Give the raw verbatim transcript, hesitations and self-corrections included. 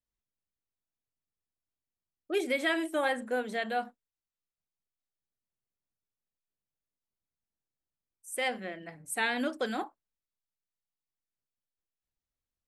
Oui, j'ai déjà vu Forrest Gump, j'adore. Seven. Ça a un autre nom?